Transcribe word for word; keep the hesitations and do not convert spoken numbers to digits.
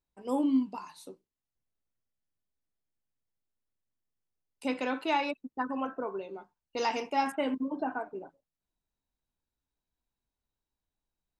no un vaso. Que creo que ahí está como el problema, que la gente hace mucha cantidad.